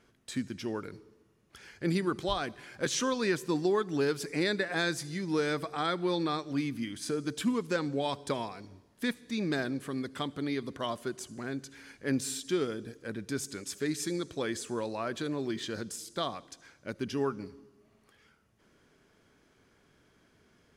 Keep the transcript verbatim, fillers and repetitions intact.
to the Jordan. And he replied, as surely as the Lord lives and as you live, I will not leave you. So the two of them walked on. Fifty men from the company of the prophets went and stood at a distance, facing the place where Elijah and Elisha had stopped at the Jordan.